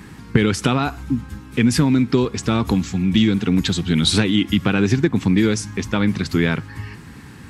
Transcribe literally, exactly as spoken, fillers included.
pero estaba, en ese momento estaba confundido entre muchas opciones. O sea, y, y para decirte confundido es, estaba entre estudiar